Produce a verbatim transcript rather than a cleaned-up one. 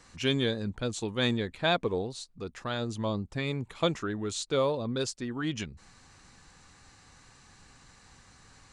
Virginia and Pennsylvania capitals, the transmontane country was still a misty region.